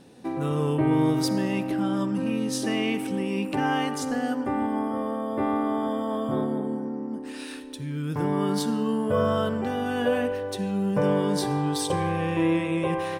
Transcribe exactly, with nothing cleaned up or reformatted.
Though wolves may come, he safely guides them home. To those who wander, to those who stray,